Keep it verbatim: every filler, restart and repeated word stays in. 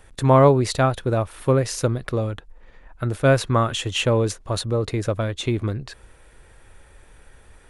Tomorrow we start with our fullest summit load, and the first march should show us the possibilities of our achievement.